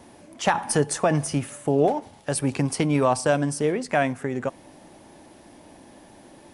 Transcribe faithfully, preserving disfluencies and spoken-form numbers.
chapter twenty-four, as we continue our sermon series going through the Gospel.